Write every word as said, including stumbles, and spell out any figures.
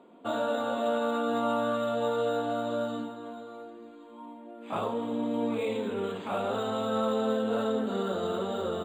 حول حالنا